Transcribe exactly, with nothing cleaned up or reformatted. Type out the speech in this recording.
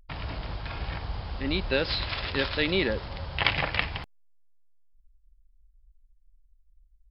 and eat this if they need it.